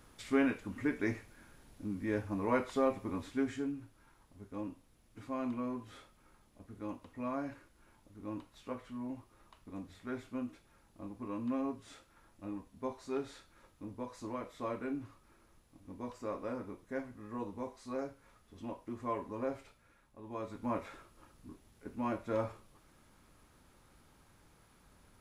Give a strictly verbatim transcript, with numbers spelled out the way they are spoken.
strain it completely. And yeah, on the right side I put on solution, I put on define loads, I put on apply, I put on structural, I put on displacement, I'm going to put on nodes, I'm going to box this, I'm going to box the right side in, I'm going to box that there, I've got to be careful to draw the box there so it's not too far to the left, otherwise it might, it might uh,